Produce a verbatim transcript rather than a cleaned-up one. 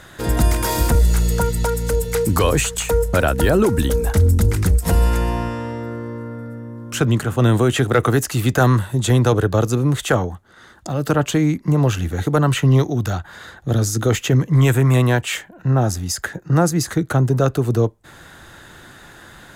Gość Radia Lublin. Przed mikrofonem Wojciech Brakowiecki, witam. Dzień dobry, bardzo bym chciał, ale to raczej niemożliwe. Chyba nam się nie uda wraz z gościem nie wymieniać nazwisk. Nazwisk kandydatów do